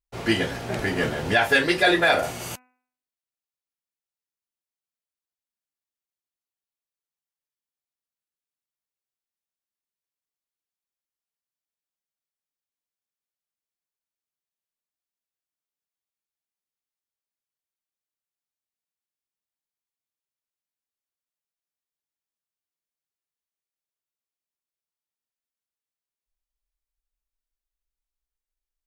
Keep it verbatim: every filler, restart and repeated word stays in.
Πήγαινε, πήγαινε. Μια θερμή καλημέρα.